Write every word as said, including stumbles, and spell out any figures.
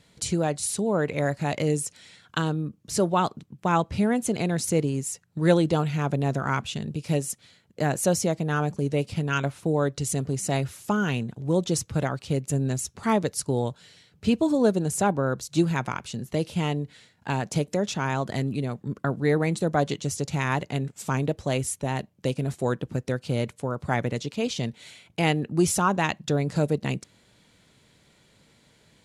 two-edged sword, Erica, is um, so while while parents in inner cities really don't have another option because uh, socioeconomically they cannot afford to simply say, fine, we'll just put our kids in this private school. People who live in the suburbs do have options. They can uh, take their child and, you know, rearrange their budget just a tad and find a place that they can afford to put their kid for a private education. And we saw that during COVID nineteen.